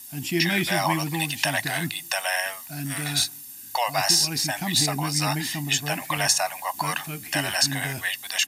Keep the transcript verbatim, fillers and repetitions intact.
And she amazes me with all that she's done. And uh, I thought, well, if you come here, maybe you'll meet some of the great folk here. And, uh,